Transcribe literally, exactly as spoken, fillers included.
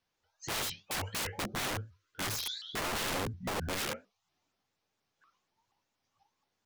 sich auf der Kuppe des Löwen befindet.